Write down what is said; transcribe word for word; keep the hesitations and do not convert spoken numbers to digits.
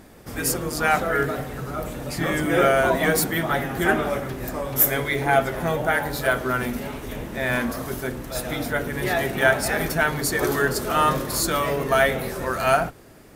This little zapper to uh, the U S B of my computer, and then we have the Chrome package app running, and with the speech recognition A P I. So anytime we say the words um, so, like, or uh,